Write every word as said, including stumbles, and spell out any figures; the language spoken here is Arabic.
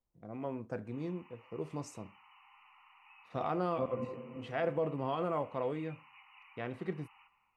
يعني هم مترجمين الحروف نصا. فانا اه. مش مش عارف برضو، ما هو انا لو كرويه، يعني فكره